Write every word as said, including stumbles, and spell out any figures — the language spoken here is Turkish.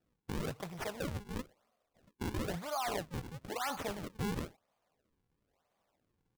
Öbür ayet, Kur'an konuşuyor.